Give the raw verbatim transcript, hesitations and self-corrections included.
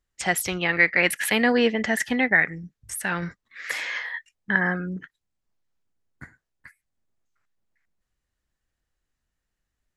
testing younger grades because I know we even test kindergarten. So, um,